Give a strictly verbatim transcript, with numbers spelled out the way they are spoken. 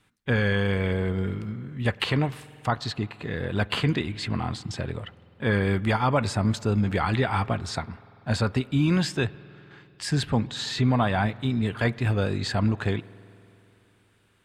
Øh, jeg kender faktisk ikke, eller kendte ikke Simon Andersen særlig godt. Øh, vi har arbejdet samme sted, men vi har aldrig arbejdet sammen. Altså det eneste tidspunkt, Simon og jeg egentlig rigtig har været i samme lokal,